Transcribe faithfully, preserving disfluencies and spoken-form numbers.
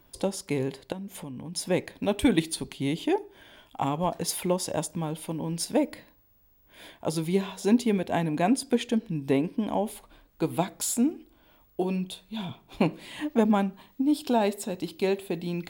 das Geld dann von uns weg. Natürlich zur Kirche, aber es floss erstmal von uns weg. Also wir sind hier mit einem ganz bestimmten Denken aufgewachsen und ja, wenn man nicht gleichzeitig Geld verdienen